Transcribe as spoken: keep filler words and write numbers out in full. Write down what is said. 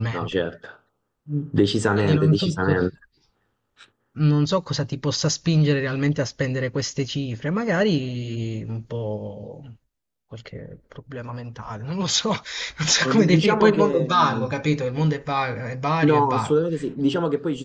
No, almeno. certo. Quindi Decisamente, non so, co- decisamente. non so cosa ti possa spingere realmente a spendere queste cifre, magari un po' qualche problema mentale, non lo so, non so come definire. Poi Diciamo il mondo è vago, che capito? Il mondo è vago, è vario, è no, vago. assolutamente sì. Diciamo che poi ci